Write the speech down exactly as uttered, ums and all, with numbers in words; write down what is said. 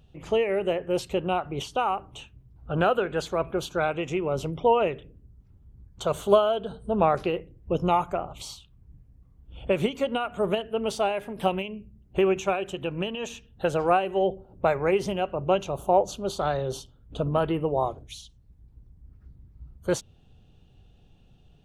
Clear that this could not be stopped, another disruptive strategy was employed: to flood the market with knockoffs. If he could not prevent the Messiah from coming, he would try to diminish his arrival by raising up a bunch of false messiahs to muddy the waters. This